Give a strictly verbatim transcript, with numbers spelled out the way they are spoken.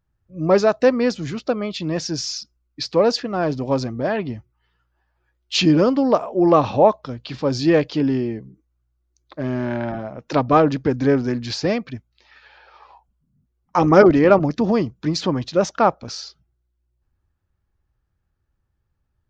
Mas até mesmo justamente nessas histórias finais do Rosenberg, tirando o La Rocca, que fazia aquele é, trabalho de pedreiro dele de sempre, a maioria era muito ruim, principalmente das capas.